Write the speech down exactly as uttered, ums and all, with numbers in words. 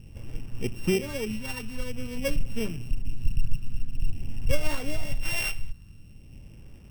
It's it. No, you gotta get over the late thing. Yeah, yeah, yeah.